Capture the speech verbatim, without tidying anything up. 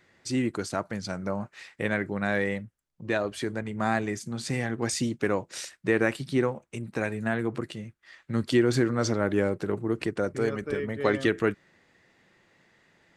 específico, estaba pensando en alguna de, de adopción de animales, no sé, algo así, pero de verdad que quiero entrar en algo porque no quiero ser un asalariado, te lo juro que trato de Fíjate meterme en que cualquier proyecto.